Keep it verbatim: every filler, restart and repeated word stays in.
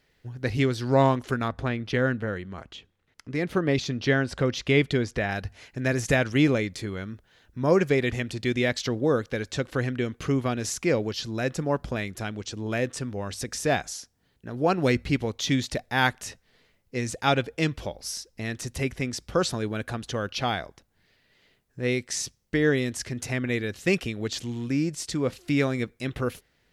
that he was wrong for not playing Jaren very much. The information Jaren's coach gave to his dad and that his dad relayed to him motivated him to do the extra work that it took for him to improve on his skill, which led to more playing time, which led to more success. Now, one way people choose to act is out of impulse and to take things personally when it comes to our child. They experience contaminated thinking, which leads to a feeling of imperfection.